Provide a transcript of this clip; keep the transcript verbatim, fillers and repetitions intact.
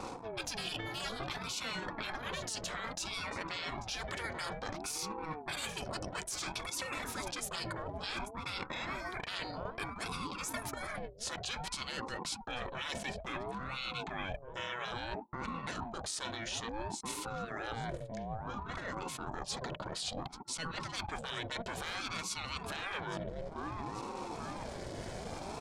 But today, Neil, on the show, I wanted to talk to you about Jupyter Notebooks. Anything with what's can we start off with just like what they are and, and what you use them for? So Jupyter Notebooks, uh, I think they're really great. They're um, notebook solutions for, um, well, what are they for? That's a good question. So what do they provide? They provide a sort of environment